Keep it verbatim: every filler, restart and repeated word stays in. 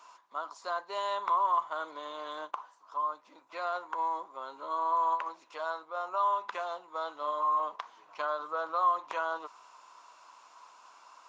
مقصد ما همه خاک کربلا کربلا کربلا کربلا کربلا